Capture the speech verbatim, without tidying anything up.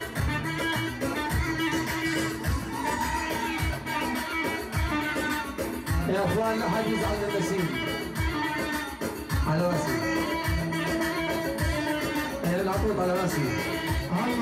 يا اخوان حد يزعل من النسيم على راسي. انا العطوط على راسي.